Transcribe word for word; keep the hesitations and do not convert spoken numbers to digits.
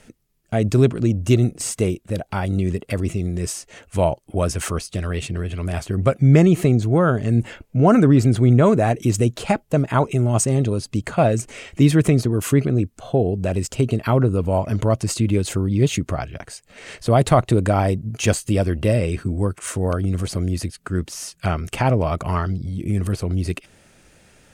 I deliberately didn't state that I knew that everything in this vault was a first-generation original master, but many things were. And one of the reasons we know that is they kept them out in Los Angeles because these were things that were frequently pulled, that is, taken out of the vault and brought to studios for reissue projects. So I talked to a guy just the other day who worked for Universal Music Group's um, catalog arm, Universal Music